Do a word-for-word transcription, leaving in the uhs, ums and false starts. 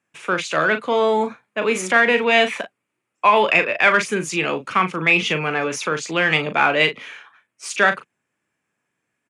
first article that we started with, all ever since, you know, confirmation when I was first learning about it, struck